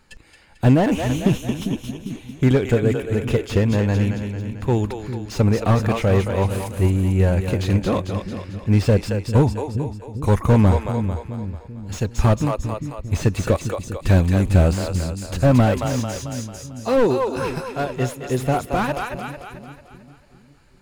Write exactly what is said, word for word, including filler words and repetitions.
And then he, he looked at the, the kitchen, and then he pulled some of the architrave off the uh, kitchen door, and he said, "Oh, Korkoma." I said, "Pardon?" He said, "You've got termites." Termites. Oh, uh, is is that bad?